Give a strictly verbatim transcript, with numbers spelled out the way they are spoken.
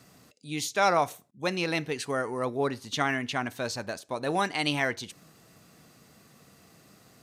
You start off, when the Olympics were, were awarded to China and China first had that spot, there weren't any heritage